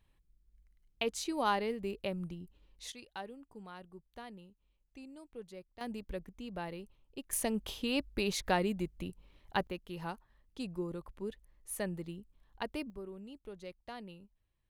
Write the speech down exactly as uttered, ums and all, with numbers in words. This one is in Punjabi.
ਐੱਚਯੂਆਰਐੱਲ ਦੇ ਐੱਮਡੀ ਸ਼੍ਰੀ ਅਰੁਣ ਕੁਮਾਰ ਗੁਪਤਾ ਨੇ ਤਿੰਨੋਂ ਪ੍ਰੋਜੈਕਟਾਂ ਦੀ ਪ੍ਰਗਤੀ ਬਾਰੇ ਇੱਕ ਸੰਖੇਪ ਪੇਸ਼ਕਾਰੀ ਦਿੱਤੀ ਅਤੇ ਕਿਹਾ ਕੀ ਗੋਰਖਪੁਰ, ਸਿੰਦਰੀ ਅਤੇ ਬਰੌਨੀ ਪ੍ਰੋਜੈਕਟਾਂ ਨੇ